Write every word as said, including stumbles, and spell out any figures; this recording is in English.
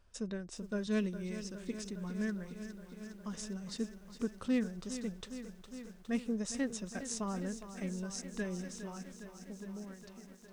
Incidents of those early years are fixed in my memory, isolated but clear and distinct, making the sense of that silent, aimless, dayless life all the more intense.